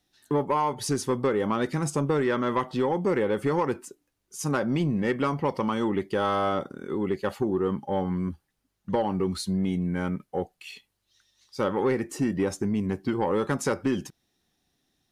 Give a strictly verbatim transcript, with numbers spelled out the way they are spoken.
Ja, precis. Var börjar man? Det kan nästan börja med vart jag började. För jag har ett sånt där minne. Ibland pratar man i olika, olika forum om barndomsminnen och så här, vad är det tidigaste minnet du har? Och jag kan inte säga att bil